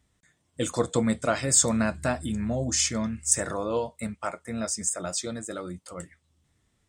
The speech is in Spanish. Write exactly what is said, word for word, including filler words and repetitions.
El cortometraje "Sonata in Motion" se rodó en parte en las instalaciones del auditorio.